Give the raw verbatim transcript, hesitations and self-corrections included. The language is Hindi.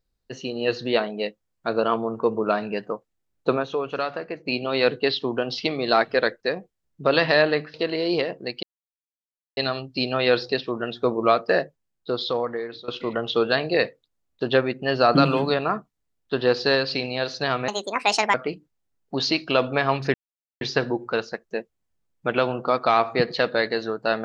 सीनियर्स भी आएंगे अगर हम उनको बुलाएंगे तो तो मैं सोच रहा था कि तीनों ईयर के स्टूडेंट्स की मिला के रखते हैं। भले है लेक्स के लिए ही है, लेकिन हम तीनों ईयर्स के स्टूडेंट्स को बुलाते हैं तो सौ डेढ़ सौ स्टूडेंट्स हो जाएंगे। तो जब इतने ज्यादा हम्म लोग हैं ना, तो जैसे सीनियर्स ने हमें दी थी ना फ्रेशर पार्टी, उसी क्लब में हम फिर फिर से बुक कर सकते हैं। मतलब उनका काफी अच्छा पैकेज होता है।